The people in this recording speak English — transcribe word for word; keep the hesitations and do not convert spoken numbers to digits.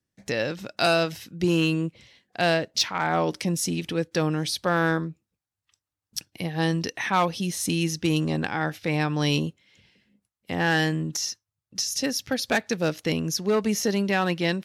of being a child conceived with donor sperm and how he sees being in our family and just his perspective of things. We'll be sitting down again